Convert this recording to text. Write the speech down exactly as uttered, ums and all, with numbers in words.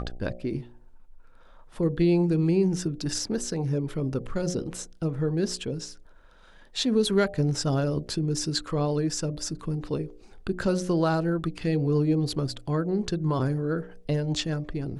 asked Becky, for being the means of dismissing him from the presence of her mistress. She was reconciled to Missus Crawley subsequently, because the latter became William's most ardent admirer and champion.